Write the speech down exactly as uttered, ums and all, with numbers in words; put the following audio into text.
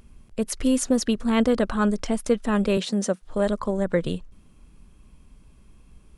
Its peace must be planted upon the tested foundations of political liberty.